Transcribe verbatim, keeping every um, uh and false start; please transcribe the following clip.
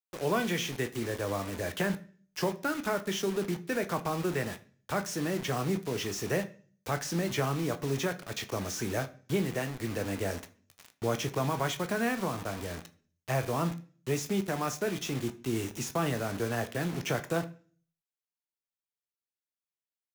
olanca şiddetiyle devam ederken, çoktan tartışıldı, bitti ve kapandı denen Taksim'e cami projesi de Taksim'e cami yapılacak açıklamasıyla yeniden gündeme geldi. Bu açıklama Başbakan Erdoğan'dan geldi. Erdoğan, resmi temaslar için gittiği İspanya'dan dönerken uçakta